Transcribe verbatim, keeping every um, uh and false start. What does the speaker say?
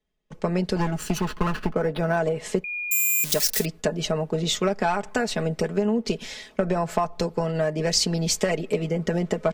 L'accorpamento dell'ufficio scolastico regionale effettivamente già scritta, diciamo così, sulla carta. Siamo intervenuti, lo abbiamo fatto con diversi ministeri, evidentemente